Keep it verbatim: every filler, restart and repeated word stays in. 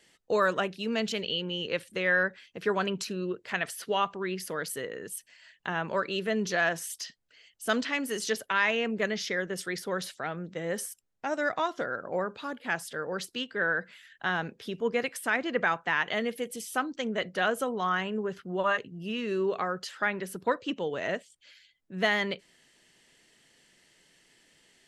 Or like you mentioned, Amy, if they're, if you're wanting to kind of swap resources, um, or even just, sometimes it's just, I am going to share this resource from this other author or podcaster or speaker. Um, people get excited about that. And if it's something that does align with what you are trying to support people with, then